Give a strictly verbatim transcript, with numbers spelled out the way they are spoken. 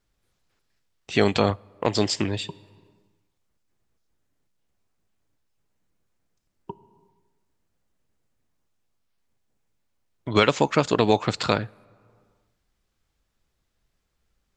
Hier und da. Ansonsten nicht. World of Warcraft oder Warcraft drei?